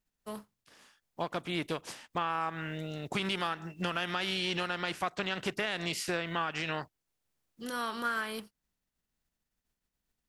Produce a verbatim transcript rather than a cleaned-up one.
Ho capito. Ma mh, quindi ma non hai mai, non hai mai fatto neanche tennis, immagino. No, mai.